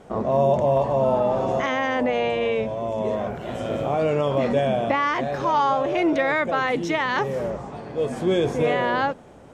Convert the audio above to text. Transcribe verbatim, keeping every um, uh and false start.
Oh, oh, oh. And a... Oh, I don't know about that. Bad call, hinder by Jeff. Yeah. Little Swiss. Yeah.